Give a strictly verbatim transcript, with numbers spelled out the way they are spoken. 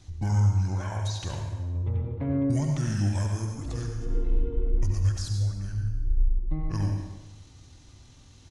burn your house down. One day you'll have everything, and the next morning, it'll